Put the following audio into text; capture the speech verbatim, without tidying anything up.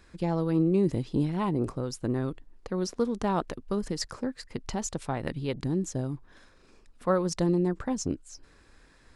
Galloway knew that he had enclosed the note. There was little doubt that both his clerks could testify that he had done so, for it was done in their presence.